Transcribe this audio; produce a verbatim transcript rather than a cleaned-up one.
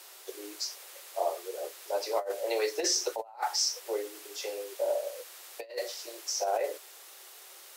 leaves. Um, you know, not too hard. Anyways, this is the blocks where you can change the bed sheet side.